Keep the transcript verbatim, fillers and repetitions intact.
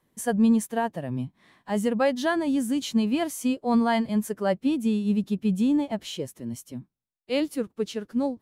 С администраторами азербайджаноязычной версии онлайн-энциклопедии и википедийной общественностью. Эльтюрк подчеркнул,